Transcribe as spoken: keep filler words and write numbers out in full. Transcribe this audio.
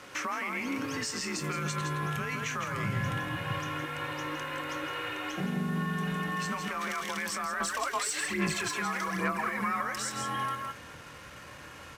Training. This is his first B training. He's not going up on S R S, folks. He's just going on the M R S.